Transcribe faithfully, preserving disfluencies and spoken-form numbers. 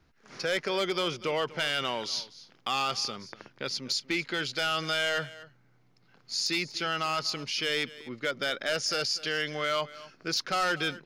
Take a look at those door panels. Awesome. Got some speakers down there. Seats are in awesome shape. We've got that S S steering wheel. This car did